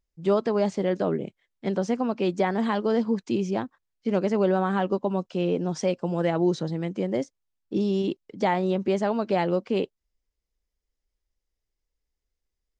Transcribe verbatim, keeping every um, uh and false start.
yo te voy a hacer el doble. Entonces como que ya no es algo de justicia, sino que se vuelve más algo como que, no sé, como de abuso, ¿sí me entiendes? Y ya ahí empieza como que algo que